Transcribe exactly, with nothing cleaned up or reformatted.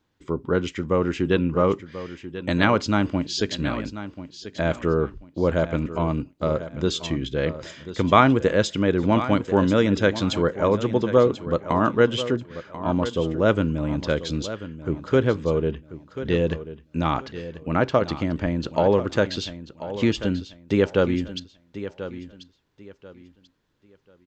for registered voters who didn't vote, and now it's nine point six million after what happened on uh, this Tuesday. Combined with the estimated one point four million Texans who are eligible to vote but aren't registered, almost eleven million Texans who could have voted did not. When I talked to campaigns all over Texas, Houston, D F W,